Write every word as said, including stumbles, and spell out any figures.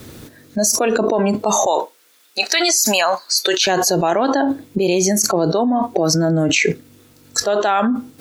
насколько помнит Пахом, никто не смел стучаться в ворота Березинского дома поздно ночью. «Кто там?»